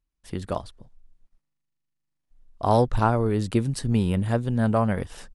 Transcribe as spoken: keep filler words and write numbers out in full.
of his gospel. All power is given to me in heaven and on earth.